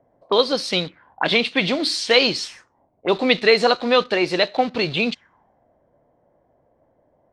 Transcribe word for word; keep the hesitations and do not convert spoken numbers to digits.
Todos assim. A gente pediu uns seis. Eu comi três, ela comeu três. Ele é compridinho.